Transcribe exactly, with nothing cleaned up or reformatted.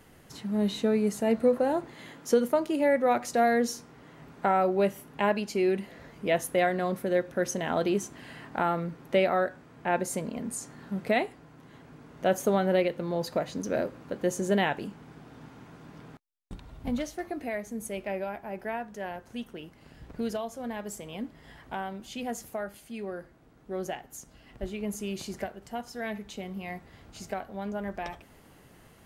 Do you want to show you a side profile? So the funky-haired rock stars uh, with Abbitude, yes, they are known for their personalities. Um, they are Abyssinians, okay? That's the one that I get the most questions about, but this is an Abbey. And just for comparison's sake, I, got, I grabbed uh, Pleakley, who's also an Abyssinian. Um, she has far fewer rosettes. As you can see, she's got the tufts around her chin here. She's got ones on her back.